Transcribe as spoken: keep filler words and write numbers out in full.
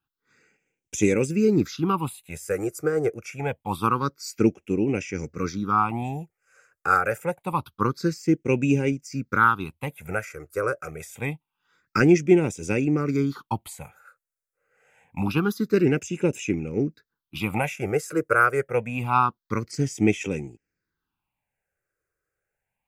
Při rozvíjení všímavosti se nicméně učíme pozorovat strukturu našeho prožívání a reflektovat procesy probíhající právě teď v našem těle a mysli, aniž by nás zajímal jejich obsah. Můžeme si tedy například všimnout, že v naší mysli právě probíhá proces myšlení.